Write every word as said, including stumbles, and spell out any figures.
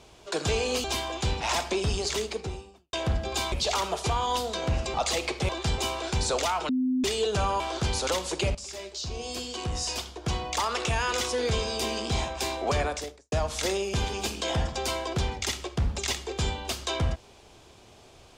Look at me, happy as we could be. Picture on my phone, I'll take a pic. So I want to be alone. So don't forget to say cheese on the count of three when I take a selfie.